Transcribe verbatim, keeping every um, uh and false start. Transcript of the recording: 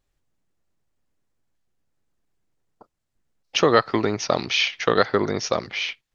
Çok akıllı insanmış. Çok akıllı insanmış.